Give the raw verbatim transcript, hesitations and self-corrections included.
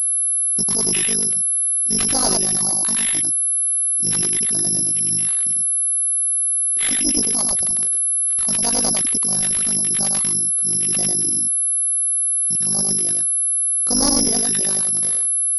au cours des choses, l'histoire deviendra impressionnante, mais c'est quand même avec une manière très... C'est une question importante, transparaît dans toutes ces conversations des intimes, comme des anonymes. Mais comment dire? Comment dire que je la raconte?